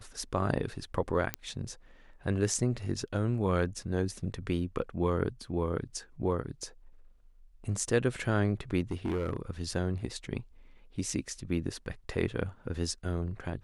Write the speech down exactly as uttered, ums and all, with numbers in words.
the spy of his proper actions, and listening to his own words knows them to be but words, words, words. Instead of trying to be the hero of his own history, he seeks to be the spectator of his own tragedy.